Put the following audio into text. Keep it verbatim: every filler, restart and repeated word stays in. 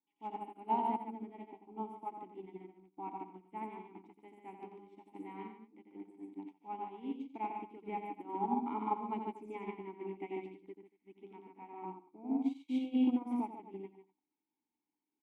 Fără scălare, având în vedere că cunosc foarte bine de foarte mulți ani, acesta este al douăzeci și șaselea an de când sunt la școală aici, practic o viață de om. Am avut mai puțini ani când am venit aici decât vechimea pe care o am acum și cunosc foarte bine